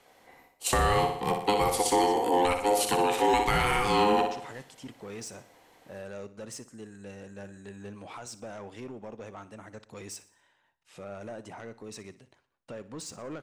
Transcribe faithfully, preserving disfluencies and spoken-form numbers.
شوف حاجات كتير كويسه. لو درست للمحاسبه او غيره برضه هيبقى عندنا حاجات كويسه، فلا دي حاجه كويسه جدا. طيب بص هقول لك